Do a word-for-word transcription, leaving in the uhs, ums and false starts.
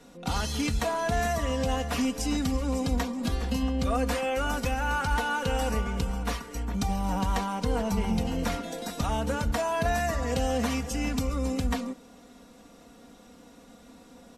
आखि तले लाखिची मु कजळ गाररे गाररे पाद तले रहिची मु।